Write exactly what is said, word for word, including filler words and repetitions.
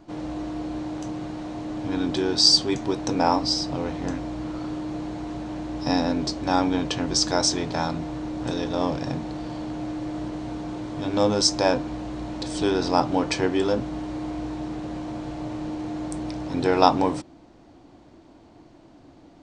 I'm going to do a sweep with the mouse over here. And now I'm going to turn viscosity down really low, and you'll notice that the fluid is a lot more turbulent, and there are a lot more